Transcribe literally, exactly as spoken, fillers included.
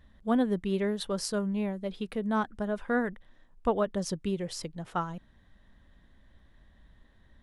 One of the beaters was so near that he could not but have heard, but what does a beater signify?